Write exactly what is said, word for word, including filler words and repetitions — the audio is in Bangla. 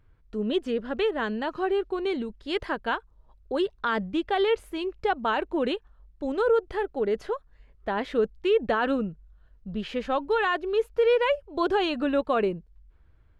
তুমি যেভাবে রান্নাঘরের কোণে লুকিয়ে থাকা ওই আদ্যিকালের সিঙ্কটা বার করে পুনরুদ্ধার করেছ তা সত্যিই দারুণ! বিশেষজ্ঞ রাজমিস্ত্রিরাই বোধহয় এগুলো করেন।